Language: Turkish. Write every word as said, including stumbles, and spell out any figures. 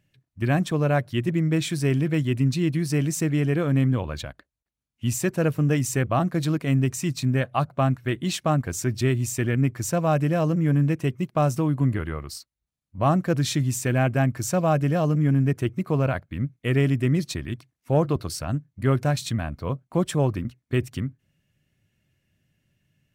Direnç olarak yedi bin beş yüz elli ve yedi bin yedi yüz elli seviyeleri önemli olacak. Hisse tarafında ise bankacılık endeksi içinde Akbank ve İş Bankası C hisselerini kısa vadeli alım yönünde teknik bazda uygun görüyoruz. Banka dışı hisselerden kısa vadeli alım yönünde teknik olarak BİM, Ereğli Demir Çelik, Ford Otosan, Göltaş Çimento, Koç Holding, Petkim,